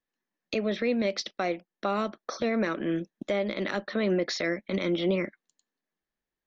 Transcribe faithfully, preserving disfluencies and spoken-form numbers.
It was remixed by Bob Clearmountain, then an upcoming mixer and engineer.